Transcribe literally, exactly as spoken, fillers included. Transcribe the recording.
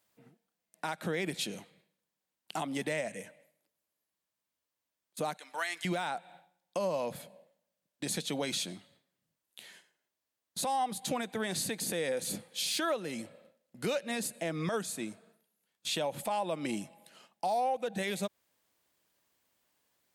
I created you. I'm your daddy. So I can bring you out of this situation. Psalms twenty-three and six says, surely goodness and mercy shall follow me all the days of